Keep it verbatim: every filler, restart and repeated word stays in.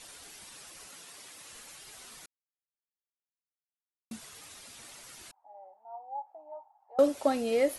Eu conheço